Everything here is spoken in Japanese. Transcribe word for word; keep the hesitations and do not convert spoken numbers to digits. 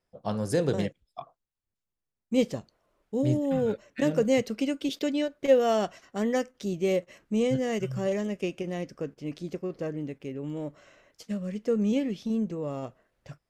あの、全部見はい。れました。見えた。み全部、おお、なんかね、全部。時々人によっては、アンラッキーで、見えないでうん帰らなきゃいけないとかっていうの聞いたことあるんだけれども、じゃあ割と見える頻度は高